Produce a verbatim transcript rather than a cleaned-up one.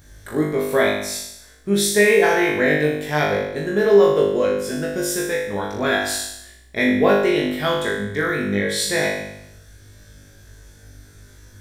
group of friends who stay at a random cabin in the middle of the woods in the Pacific Northwest, and what they encountered during their stay.